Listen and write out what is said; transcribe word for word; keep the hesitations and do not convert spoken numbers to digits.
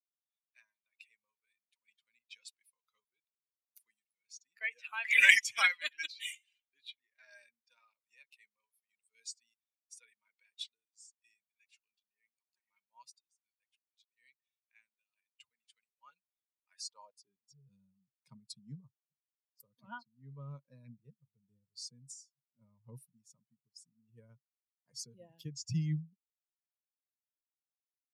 and I came over in twenty twenty, just before COVID, for university. Great yeah, timing. Great timing, literally. literally. And uh, yeah, came over for university, studied my bachelor's in electrical engineering, my master's in electrical engineering, and uh, in twenty twenty-one, I started um, coming to Yuma. So I came wow. to Yuma, and yeah, I've been there ever since. Uh, hopefully, some people see me here. I serve yeah. the kids team.